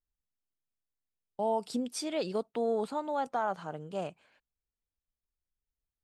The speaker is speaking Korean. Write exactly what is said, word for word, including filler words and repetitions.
어, 김치를 이것도 선호에 따라 다른 게